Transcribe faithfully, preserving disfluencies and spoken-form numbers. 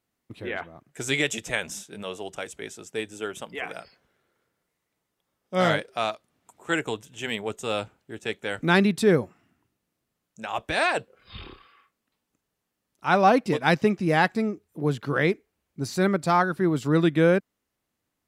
Who cares yeah. about? Because they get you tense in those old tight spaces. They deserve something yes. for that. All, All right. right. Uh, critical, Jimmy, what's uh, your take there? ninety-two. Not bad. I liked it. What? I think the acting was great. The cinematography was really good.